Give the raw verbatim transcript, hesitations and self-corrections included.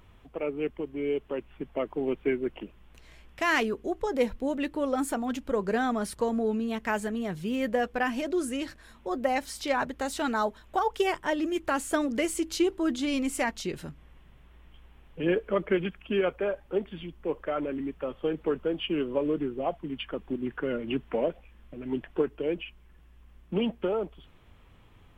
Um prazer poder participar com vocês aqui. Caio, o poder público lança mão de programas como o Minha Casa Minha Vida para reduzir o déficit habitacional. Qual que é a limitação desse tipo de iniciativa? Eu acredito que até antes de tocar na limitação é importante valorizar a política pública de posse, ela é muito importante. No entanto,